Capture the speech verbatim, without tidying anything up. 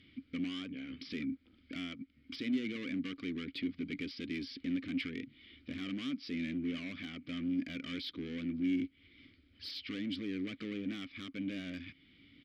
the mod yeah. scene. Uh, San Diego and Berkeley were two of the biggest cities in the country that had a mod scene, and we all had them at our school, and we, strangely or luckily enough, happened to